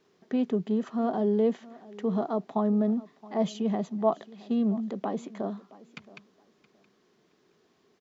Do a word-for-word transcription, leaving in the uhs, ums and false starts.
happy to give her a lift to her appointment as she has bought him the bicycle.